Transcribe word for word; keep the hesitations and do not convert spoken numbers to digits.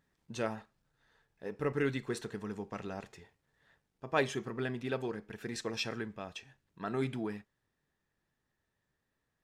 Già, è proprio di questo che volevo parlarti. Papà ha i suoi problemi di lavoro e preferisco lasciarlo in pace, ma noi due...